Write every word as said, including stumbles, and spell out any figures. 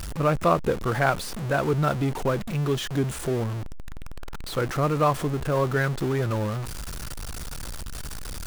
but I thought that perhaps that would not be quite English good form, so I trotted off with a telegram to Leonora.